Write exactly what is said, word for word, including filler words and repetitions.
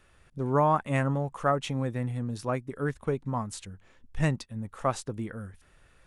The raw animal crouching within him is like the earthquake monster, pent in the crust of the earth.